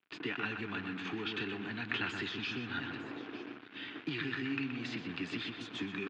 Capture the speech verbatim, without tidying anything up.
der allgemeinen Vorstellung einer klassischen Schönheit. Ihre regelmäßigen Gesichtszüge